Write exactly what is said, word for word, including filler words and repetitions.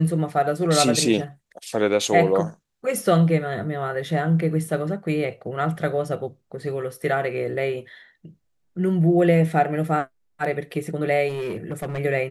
insomma, fa da solo Sì, sì, lavatrice. a fare da Ecco, solo. questo anche mia, mia madre, c'è anche questa cosa qui, ecco, un'altra cosa co- così con lo stirare che lei non vuole farmelo fare perché secondo lei lo fa meglio lei.